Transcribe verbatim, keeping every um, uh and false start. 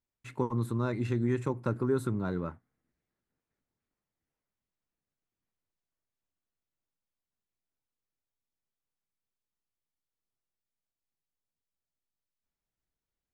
İş konusuna, işe güce çok takılıyorsun galiba.